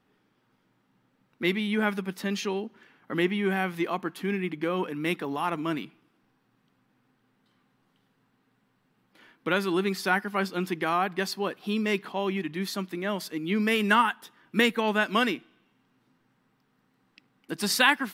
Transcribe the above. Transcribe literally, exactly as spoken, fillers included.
Maybe you have the potential, or maybe you have the opportunity to go and make a lot of money. But as a living sacrifice unto God, guess what? He may call you to do something else, and you may not make all that money. It's a sacrifice.